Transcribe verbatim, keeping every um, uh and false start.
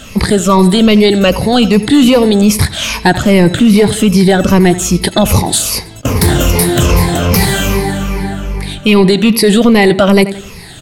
En présence d'Emmanuel Macron et de plusieurs ministres après plusieurs faits divers dramatiques en France. Et on débute ce journal par la